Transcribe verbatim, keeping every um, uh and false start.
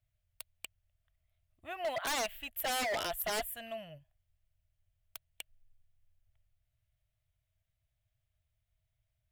Wimu ayɛ fitaa wɔ asase no mu.